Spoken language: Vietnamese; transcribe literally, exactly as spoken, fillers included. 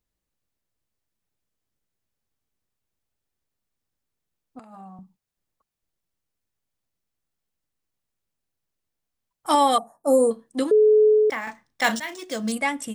Ờ. Ờ, ừ, đúng cả cảm giác như kiểu mình đang chỉ